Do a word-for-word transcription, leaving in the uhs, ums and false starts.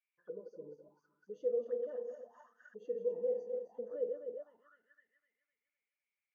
Commencez. Monsieur Von Tricasse, monsieur le bourgmestre, ouvrez.